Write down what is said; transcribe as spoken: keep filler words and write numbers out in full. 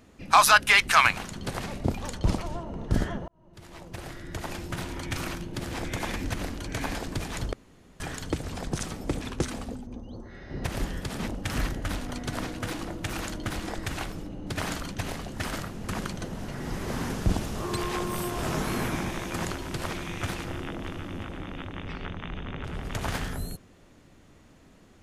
How's that gate coming?